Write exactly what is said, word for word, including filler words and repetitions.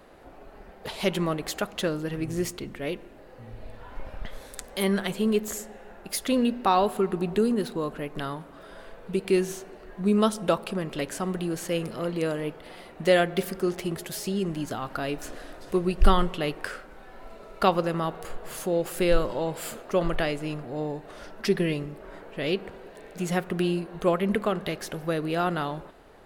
hegemonic structures that have existed, right? And I think it's extremely powerful to be doing this work right now, because we must document, like somebody was saying earlier, right? There are difficult things to see in these archives, but we can't like cover them up for fear of traumatizing or triggering, right? These have to be brought into context of where we are now.